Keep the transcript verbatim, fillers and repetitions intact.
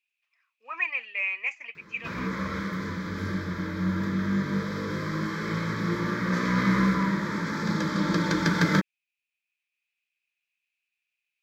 ومن الناس اللي بتدير المنظمة.